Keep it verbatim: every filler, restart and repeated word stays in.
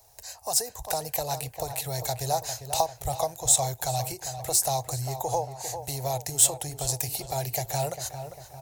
अझै भुक्तानीका लागि पर्खिरहेका बेला थप रकमको सहयोगका लागि प्रस्ताव गरिएको हो। बिहीबार दिउँसो दुई बजेदेखि बाढीका कारण